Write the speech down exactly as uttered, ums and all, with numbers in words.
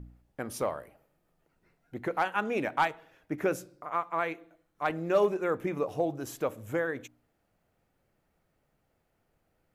am sorry. Because I, I mean it. I because I, I I know that there are people that hold this stuff very